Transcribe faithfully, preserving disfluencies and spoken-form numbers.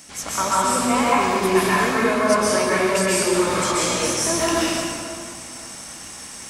So I'll see you back.